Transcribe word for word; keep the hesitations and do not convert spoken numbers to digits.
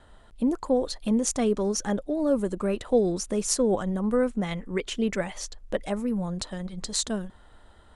In the court, in the stables, and all over the great halls they saw a number of men richly dressed, but every one turned into stone.